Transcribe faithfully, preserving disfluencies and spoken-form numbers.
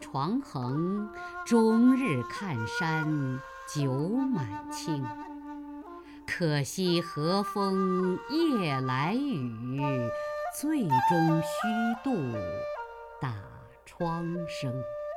床横终日看山酒满倾，可惜和风夜来雨，最终虚度打窗声。